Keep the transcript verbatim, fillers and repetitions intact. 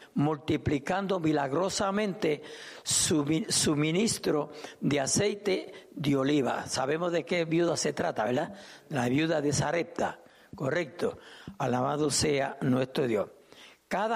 multiplicando milagrosamente su suministro de aceite de oliva. Sabemos de qué viuda se trata, ¿verdad? La viuda de Sarepta, correcto. Alabado sea nuestro Dios. Cada